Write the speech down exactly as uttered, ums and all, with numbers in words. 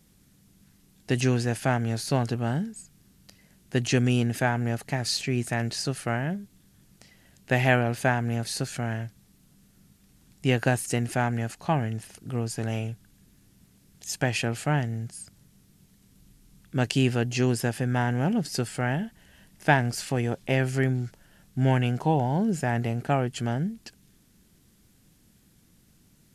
the Joseph family of Saltibus, the Germain family of Castries and Soufrière, the Herald family of Soufrière, the Augustine family of Corinth, Groseillers. Special friends: Makiva Joseph Emmanuel of Soufrière, thanks for your every morning calls and encouragement.